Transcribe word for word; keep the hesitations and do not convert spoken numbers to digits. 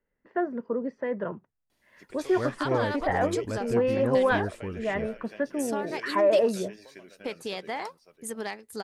نفذ لخروج السيد رامبو. بصي هو قصته بسيطة قوي وهو يعني قصته حقيقية.